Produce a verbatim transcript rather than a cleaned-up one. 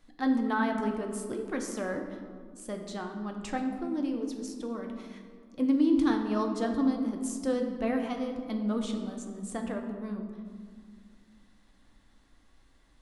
"Undeniably good sleeper, sir," said John, when tranquillity was restored. In the meantime, the old gentleman had stood bareheaded and motionless in the center of the room.